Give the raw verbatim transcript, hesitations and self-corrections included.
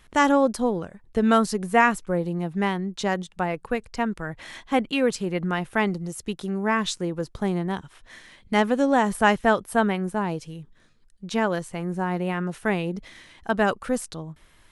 That old Toller, the most exasperating of men, judged by a quick temper, had irritated my friend into speaking rashly was plain enough. Nevertheless, I felt some anxiety. Jealous anxiety, I'm afraid, about Cristel.